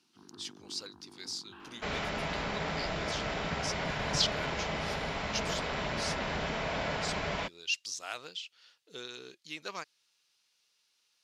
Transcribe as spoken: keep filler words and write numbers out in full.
se o Conselho tivesse proibido esses cargos, isto são, são medidas pesadas, uh, e ainda bem.